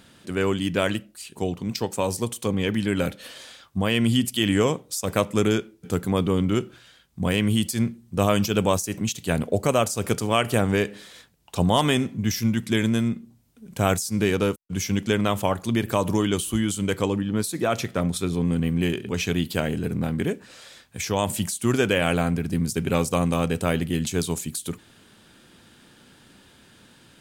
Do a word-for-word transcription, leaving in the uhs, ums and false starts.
ve o liderlik koltuğunu çok fazla tutamayabilirler. Miami Heat geliyor. Sakatları takıma döndü. Miami Heat'in daha önce de bahsetmiştik, yani o kadar sakatı varken ve tamamen düşündüklerinin tersinde ya da düşündüklerinden farklı bir kadroyla su yüzünde kalabilmesi gerçekten bu sezonun önemli başarı hikayelerinden biri. Şu an fikstürü de değerlendirdiğimizde birazdan daha detaylı geleceğiz o fikstür